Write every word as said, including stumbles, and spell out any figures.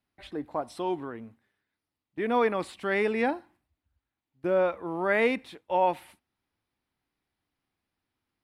actually quite sobering. Do you know in Australia, the rate of